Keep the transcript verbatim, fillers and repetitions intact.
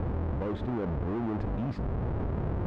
boasting a brilliant east